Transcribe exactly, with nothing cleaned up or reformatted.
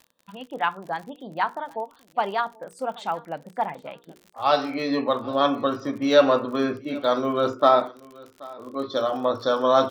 है कि राहुल गांधी की यात्रा को पर्याप्त सुरक्षा उपलब्ध कराई जाएगी। आज की जो वर्तमान परिस्थिति है मध्य प्रदेश की कानून व्यवस्था उनको चरमरा